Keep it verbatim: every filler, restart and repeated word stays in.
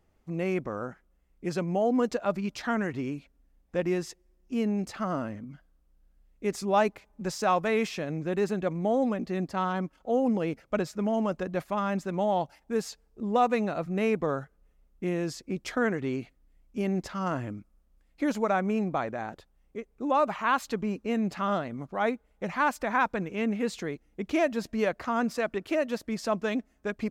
neighbor is a moment of eternity that is in time. It's like the salvation that isn't a moment in time only, but it's the moment that defines them all. This loving of neighbor is eternity in time. Here's what I mean by that. It, love has to be in time, right? It has to happen in history. It can't just be a concept. It can't just be something that people